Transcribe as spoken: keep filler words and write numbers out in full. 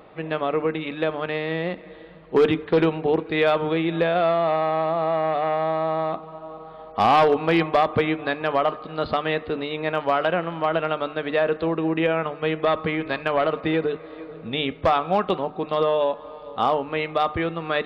പിന്നെ മറുപടി ഇല്ല മോനെ, ഒരിക്കലും പൂർത്തിയാവുകയില്ല. ആ ഉമ്മയും ബാപ്പയും തന്നെ വളർത്തുന്ന സമയത്ത് നീ ഇങ്ങനെ വളരണം വളരണം എന്ന വിചാരത്തോടു കൂടിയാണ് ഉമ്മയും ബാപ്പയും തന്നെ വളർത്തിയത്. നീ ഇപ്പൊ അങ്ങോട്ട് നോക്കുന്നതോ ആ ഉമ്മയും ബാപ്പയൊന്നും